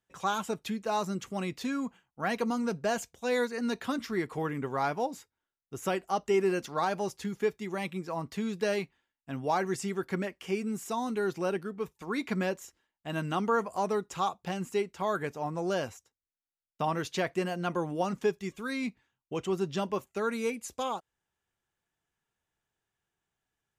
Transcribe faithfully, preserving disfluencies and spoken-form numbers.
Class of two thousand twenty-two rank among the best players in the country according to Rivals. The site updated its Rivals two fifty rankings on Tuesday, and wide receiver commit Caden Saunders led a group of three commits and a number of other top Penn State targets on the list. Saunders checked in at number one fifty-three, which was a jump of thirty-eight spots